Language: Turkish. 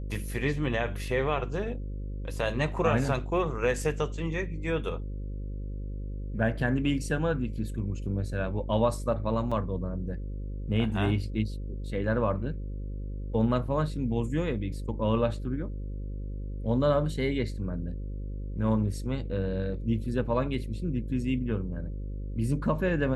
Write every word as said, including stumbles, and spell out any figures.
Difriz mi ne bir şey vardı. Mesela ne kurarsan Aynen. kur reset atınca gidiyordu. Ben kendi bilgisayarıma da difriz kurmuştum mesela. Bu Avaslar falan vardı o dönemde. Neydi Aha. değişik değişik şeyler vardı. Onlar falan şimdi bozuyor ya bilgisayarı. Çok ağırlaştırıyor. Ondan abi şeye geçtim ben de. Ne onun ismi? Ee, difrize falan geçmişim. Difrizi iyi biliyorum yani. Bizim kafede de